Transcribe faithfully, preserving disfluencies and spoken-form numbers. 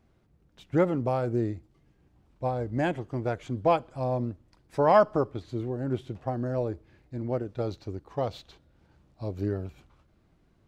It's driven by the by mantle convection, but um, for our purposes, we're interested primarily in what it does to the crust of the Earth.